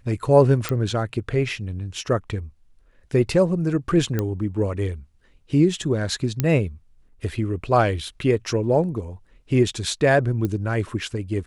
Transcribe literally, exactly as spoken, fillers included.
They call him from his occupation and instruct him. They tell him that a prisoner will be brought in. He is to ask his name. If he replies, Pietro Longo, he is to stab him with the knife which they give